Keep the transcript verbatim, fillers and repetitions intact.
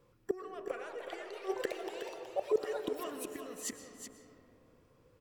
por uma parada que ele não tem nem retorno financeiro.